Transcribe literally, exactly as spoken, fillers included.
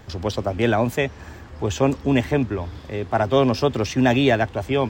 Por supuesto también la ONCE pues son un ejemplo eh, para todos nosotros y una guía de actuación.